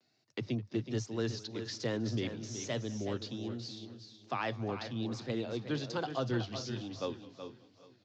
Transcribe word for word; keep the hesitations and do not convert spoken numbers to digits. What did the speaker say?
I think that this list extends maybe seven more teams, five more teams, depending. Like, there's a ton of others receiving vote.